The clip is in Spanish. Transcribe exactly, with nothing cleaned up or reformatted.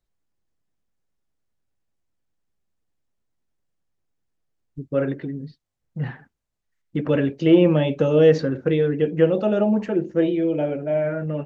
Y por el clima. Y por el clima y todo eso, el frío. Yo, yo no tolero mucho el frío, la verdad, no,